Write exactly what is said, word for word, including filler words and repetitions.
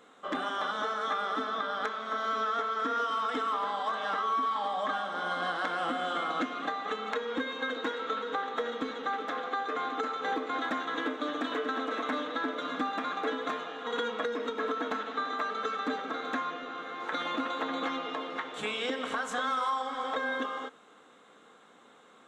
Kim Hazan